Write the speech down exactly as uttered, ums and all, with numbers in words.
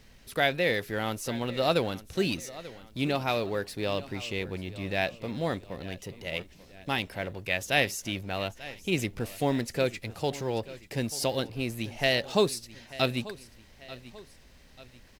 Subscribe there if you're on some one of the other ones, please. You know how it works. We all appreciate when you do that. But more importantly today, my incredible guest, I have Steve Mella. He's a performance coach and cultural consultant. He's the head host of the